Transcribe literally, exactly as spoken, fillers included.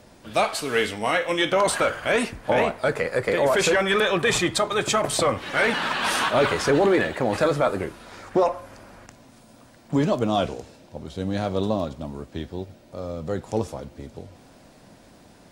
That's the reason why, on your doorstep, eh? All eh? right, OK, OK. Get your right, fishy so... on your little dishy, top of the chops, son, eh? OK, so what do we know? Come on, tell us about the group. Well, we've not been idle, obviously, and we have a large number of people, uh, very qualified people,